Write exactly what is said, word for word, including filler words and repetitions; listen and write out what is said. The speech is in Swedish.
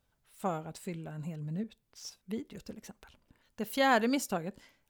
för att fylla en hel minut video till exempel. Det fjärde misstaget